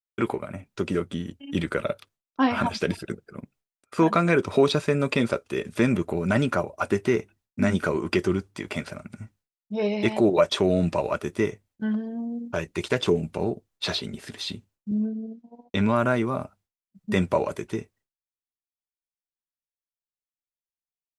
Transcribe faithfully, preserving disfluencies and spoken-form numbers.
る子がね、時々いるからはいはい。話したりするんだけど、そう考えると放射線の検査って全部こう何かを当てて何かを受け取るっていう検査なんだね。エへえ。コーは超音波を当てて、うーん。帰ってきた超音波を写真にするし、うーん。エムアールアイ は電波を当てて